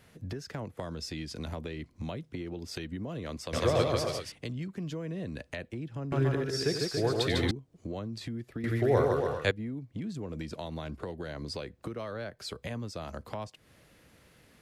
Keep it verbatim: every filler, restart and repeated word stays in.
discount pharmacies and how they might be able to save you money on some drugs. And you can join in at eight hundred, six four two, one two three four. Have you used one of these online programs like GoodRx or Amazon or Cost?